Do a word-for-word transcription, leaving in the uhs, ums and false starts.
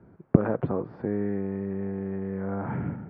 Perhaps I'll say uh,